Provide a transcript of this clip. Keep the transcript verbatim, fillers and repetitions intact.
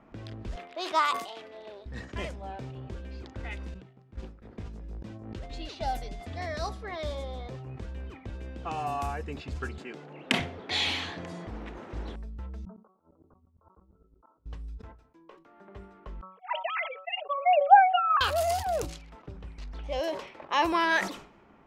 We got Amy. I love Amy. She cracks me. She showed its girlfriend. Uh, I think she's pretty cute. So I want